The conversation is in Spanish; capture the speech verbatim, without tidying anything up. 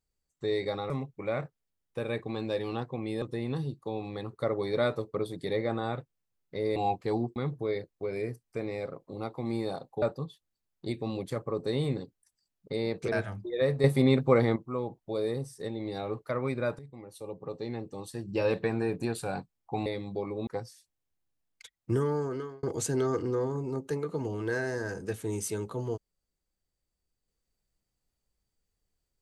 de ganar muscular, te recomendaría una comida de proteínas y con menos carbohidratos, pero si quieres ganar eh, como que busquen, pues puedes tener una comida con carbohidratos y con mucha proteína. Eh, pero si Claro. quieres definir, por ejemplo, puedes eliminar los carbohidratos y comer solo proteína, entonces ya depende de ti, o sea, como en volumen. No, no, o sea, no, no, no tengo como una definición como